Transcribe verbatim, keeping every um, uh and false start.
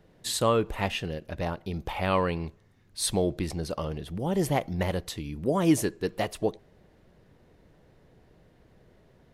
So passionate about empowering small business owners. Why does that matter to you? Why is it that that's what